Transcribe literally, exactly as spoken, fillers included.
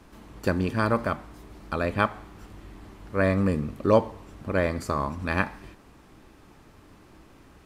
จะมีค่าเท่ากับอะไรครับแรงหนึ่งลบแรงสองนะฮะ